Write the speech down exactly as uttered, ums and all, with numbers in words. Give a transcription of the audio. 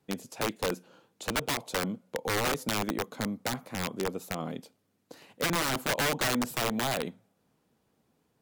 need to take us to the bottom, but always know that you'll come back out the other side. In life, we're all going the same way.